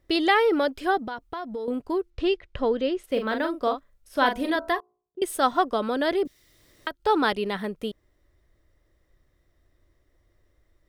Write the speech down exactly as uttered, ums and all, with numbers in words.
ପିଲାଏ ମଧ୍ୟ ବାପା ବୋଉଙ୍କୁ ଠିକ୍ ଠଉରେଇ ସେମାନଙ୍କ ସ୍ୱାଧୀନତା କି ସହଗମନରେ ହାତ ମାରିନାହାନ୍ତି ।